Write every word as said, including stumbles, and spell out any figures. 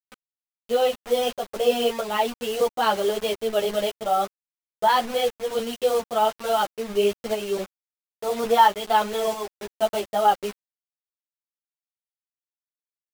जो इतने कपड़े मंगाई थी वो पागलों जैसे बड़े बड़े फ्रॉक, बाद में इसने बोली कि वो फ्रॉक मैं वापस बेच रही हूँ, तो मुझे आधे दाम में वो उसका पैसा वापस